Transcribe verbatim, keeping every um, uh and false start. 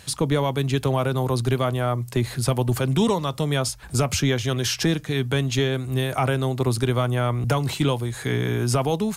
Biała będzie tą areną rozgrywania tych zawodów enduro, natomiast zaprzyjaźniony Szczyrk będzie areną do rozgrywania downhillowych zawodów.